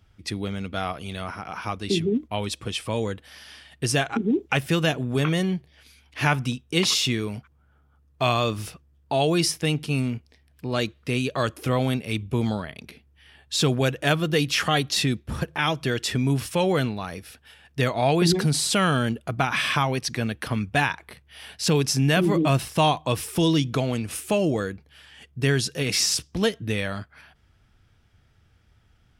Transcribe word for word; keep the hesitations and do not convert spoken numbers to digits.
to women about, you know, how, how they should mm-hmm. always push forward, is that mm-hmm. I feel that women have the issue of always thinking like they are throwing a boomerang. So whatever they try to put out there to move forward in life, they're always mm-hmm. concerned about how it's going to come back. So it's never mm-hmm. a thought of fully going forward. There's a split there.